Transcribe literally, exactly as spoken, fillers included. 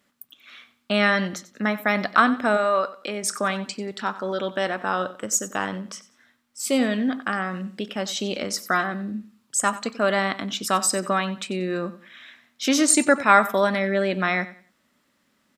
And my friend Anpo is going to talk a little bit about this event soon um, because she is from South Dakota, and she's also going to, she's just super powerful, and I really admire